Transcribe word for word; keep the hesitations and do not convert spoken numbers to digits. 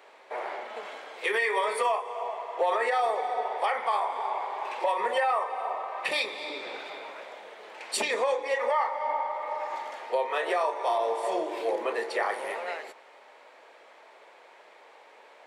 因为我们说我们要环保，我们要拼气候变化，我们要保护我们的家园。